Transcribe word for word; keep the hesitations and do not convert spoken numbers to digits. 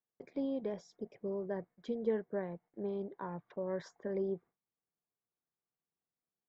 It's despicable that gingerbread men are forced to live